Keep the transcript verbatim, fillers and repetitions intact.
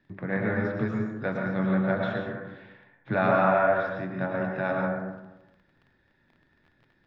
Por eso después las que son live action, Flash, Teen Titans,